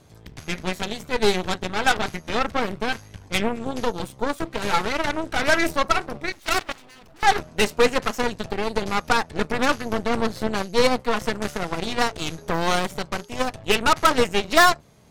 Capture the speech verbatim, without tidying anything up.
Después saliste de Guatemala a Guatepeor para entrar en un mundo boscoso que a la verga nunca había visto tanto pizza. Después de pasar el tutorial del mapa, lo primero que encontramos es una aldea que va a ser nuestra guarida en toda esta partida. Y el mapa desde ya